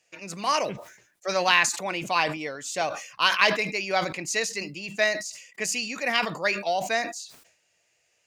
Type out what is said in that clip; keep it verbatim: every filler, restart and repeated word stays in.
Titans model for the last twenty-five years. So I, I think that you have a consistent defense because, see, you can have a great offense,